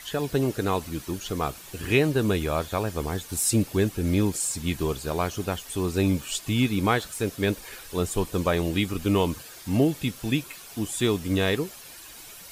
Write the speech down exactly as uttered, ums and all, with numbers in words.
Ela tem um canal de YouTube chamado Renda Maior, já leva mais de cinquenta mil seguidores. Ela ajuda as pessoas a investir e mais recentemente lançou também um livro de nome Multiplique o Seu Dinheiro.